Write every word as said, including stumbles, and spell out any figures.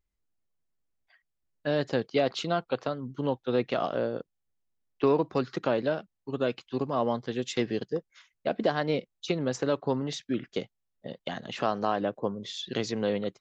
Evet, evet, ya Çin hakikaten bu noktadaki e, doğru politikayla buradaki durumu avantaja çevirdi. Ya bir de hani Çin mesela komünist bir ülke. E, Yani şu anda hala komünist rejimle yönetiliyor.